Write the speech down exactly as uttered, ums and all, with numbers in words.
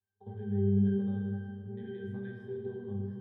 Konuyla ilgili mesela ne bileyim sana hiç söyledi olmadı mı?